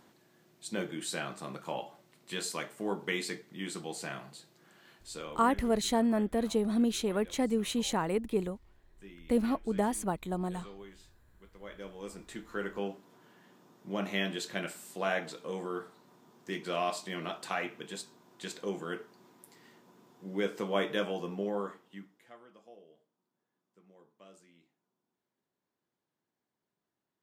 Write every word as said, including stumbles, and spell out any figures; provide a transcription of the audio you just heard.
Snow Goose sounds on the call. Just like four basic usable sounds. So आठ वर्षांनंतर जेव्हा मी शेवटच्या दिवशी शाळेत गेलो तेव्हा उदास वाटलं मला. The White Devil isn't too critical. One hand just kind of flags over the exhaust, you know, not tight, but just just over it. With the White Devil, the more you cover the hole, the more buzzy